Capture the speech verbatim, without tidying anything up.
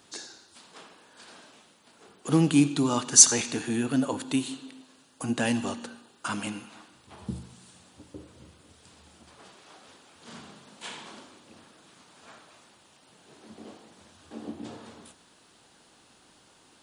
Und nun gib du auch das rechte Hören auf dich und dein Wort. Amen.